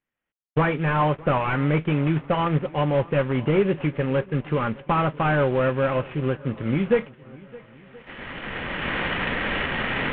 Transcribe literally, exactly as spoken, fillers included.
right now, so I'm making new songs almost every day that you can listen to on Spotify or wherever else you listen to music.